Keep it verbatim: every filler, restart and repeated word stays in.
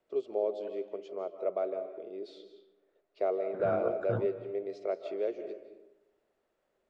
para os modos de continuar trabalhando com isso, que além da, da via administrativa é